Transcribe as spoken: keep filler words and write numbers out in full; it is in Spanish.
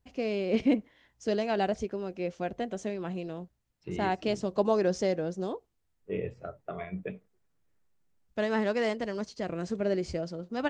que suelen hablar así como que fuerte, entonces me imagino. O Sí, sea, que sí, son como groseros, ¿no? exactamente. Pero me imagino que deben tener unos chicharrones súper deliciosos. Me